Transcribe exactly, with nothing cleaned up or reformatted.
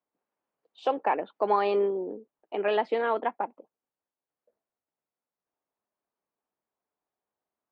son caros, como en, en relación a otras partes.